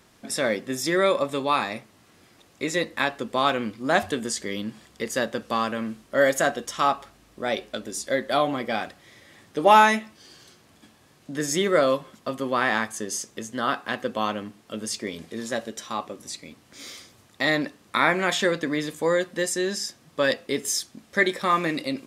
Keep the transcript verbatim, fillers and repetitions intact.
sorry, the zero of the y isn't at the bottom left of the screen, it's at the bottom, or it's at the top right of this, or, oh my god. The y, the zero of the y-axis is not at the bottom of the screen, it is at the top of the screen. And I'm not sure what the reason for this is, but it's pretty common in